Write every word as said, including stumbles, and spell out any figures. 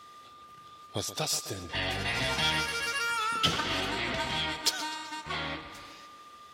Was ist das denn?